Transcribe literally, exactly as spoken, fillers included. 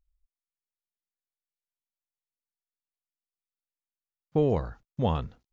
four, one.